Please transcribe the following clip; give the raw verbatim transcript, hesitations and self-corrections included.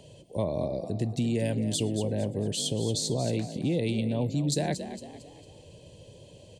uh, the D Ms or whatever. So it's like, yeah, you know, he was acting.